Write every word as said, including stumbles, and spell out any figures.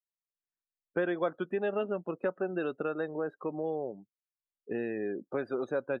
Pero igual tú tienes razón, porque aprender otra lengua es como, eh, pues, o sea, te